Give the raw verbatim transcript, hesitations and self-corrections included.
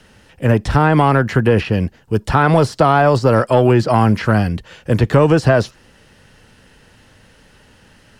in a time-honored tradition with timeless styles that are always on trend. And Tecovas has